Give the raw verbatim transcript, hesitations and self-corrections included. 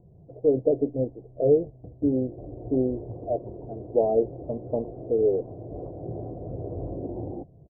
where designated A, B, C, X, and Y from front to rear.